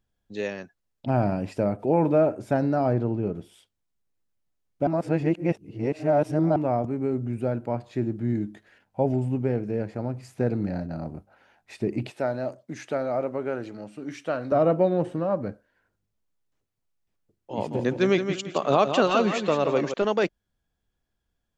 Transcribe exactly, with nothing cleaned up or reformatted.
Yani. Ha işte bak orada seninle ayrılıyoruz. Ben aslında şey yaşasam ben de abi böyle güzel bahçeli büyük havuzlu bir evde yaşamak isterim yani abi. İşte iki tane üç tane araba garajım olsun. Üç tane de arabam olsun abi. Abi İşte ne demek üç tane? Ne yapacaksın abi üç tane araba? Üç tane araba